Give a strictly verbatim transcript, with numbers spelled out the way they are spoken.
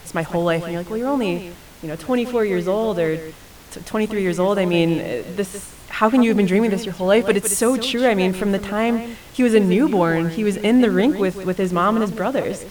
it's my whole life. And you're like, well, you're only, you know, twenty-four years old or twenty-three years old. I mean, this, how can you have been dreaming this your whole life? But it's so true. I mean, from the time he was a newborn, he was in the rink with, with his mom and his brothers.